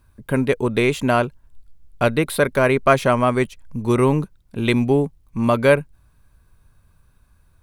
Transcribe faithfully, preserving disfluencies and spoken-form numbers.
ਰੱਖਣ ਦੇ ਉਦੇਸ਼ ਨਾਲ ਅਧਿਕ ਸਰਕਾਰੀ ਭਾਸ਼ਾਵਾਂ ਵਿੱਚ ਗੁਰੂੰਗ, ਲਿੰਬੂ, ਮਗਰ